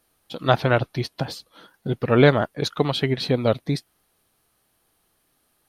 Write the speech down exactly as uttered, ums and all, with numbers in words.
nacen artistas, el problema es cómo seguir siendo artista.